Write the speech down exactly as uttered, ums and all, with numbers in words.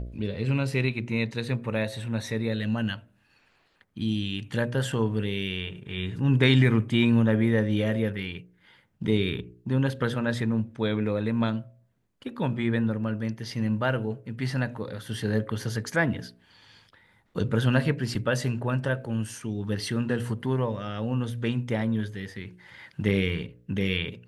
Mira, es una serie que tiene tres temporadas, es una serie alemana y trata sobre eh, un daily routine, una vida diaria de, de, de unas personas en un pueblo alemán que conviven normalmente. Sin embargo, empiezan a, co- a suceder cosas extrañas. El personaje principal se encuentra con su versión del futuro a unos veinte años de ese, de, de,